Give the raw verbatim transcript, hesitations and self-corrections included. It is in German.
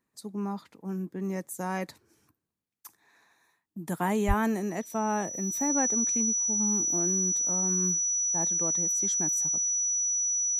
zugemacht und bin jetzt seit drei Jahren in etwa in Velbert im Klinikum und ähm, leite dort jetzt die Schmerztherapie.